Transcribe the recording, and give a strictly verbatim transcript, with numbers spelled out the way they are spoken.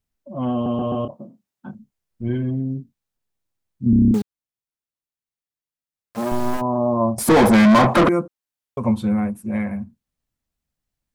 ああ、えー、うん。ああ、そうですね。全くやったかもしれないですね。